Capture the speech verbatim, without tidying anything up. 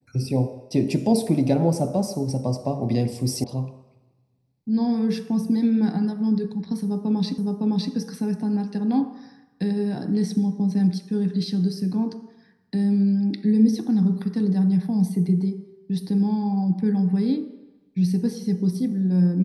Christian, tu, tu penses que légalement ça passe ou ça passe pas? Ou bien il faut signer un contrat? Non, je pense même un avenant de contrat, ça va pas marcher, ça va pas marcher parce que ça reste un alternant. Euh, laisse-moi penser un petit peu, réfléchir deux secondes. Euh, le monsieur qu'on a recruté la dernière fois en C D D, justement, on peut l'envoyer. Je sais pas si c'est possible, euh,